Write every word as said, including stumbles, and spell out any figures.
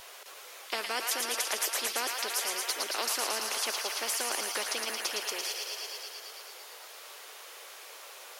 Er war zunächst als Privatdozent und außerordentlicher Professor in Göttingen tätig.